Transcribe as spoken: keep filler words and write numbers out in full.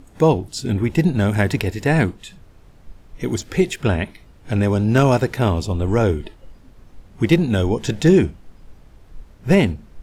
bolts and we didn't know how to get it out. It was pitch black and there were no other cars on the road. We didn't know what to do. Then